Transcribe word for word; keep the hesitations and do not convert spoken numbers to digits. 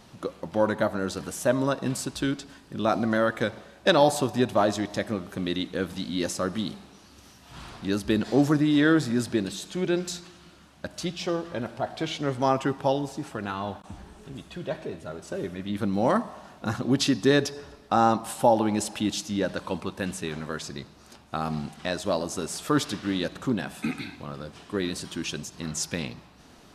Board of Governors of the SEMLA Institute in Latin America, and also the Advisory Technical Committee of the E S R B. He has been, over the years, he has been a student, a teacher, and a practitioner of monetary policy for now maybe two decades, I would say, maybe even more, uh, which he did um, following his PhD at the Complutense University, um, as well as his first degree at CUNEF, one of the great institutions in Spain.